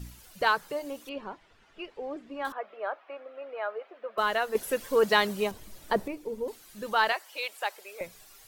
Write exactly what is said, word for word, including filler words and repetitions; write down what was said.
Doctor ਨੇ ਕਿਹਾ ਕਿ ਉਸ ਦੀਆਂ ਹੱਡੀਆਂ ਤਿੰਨ ਮਹੀਨਿਆਂ ਵਿੱਚ ਦੁਬਾਰਾ ਵਿਕਸਿਤ ਹੋ ਜਾਣਗੀਆਂ ਅਤੇ ਉਹ ਦੁਬਾਰਾ ਖੇਡ ਸਕਦੀ ਹੈ।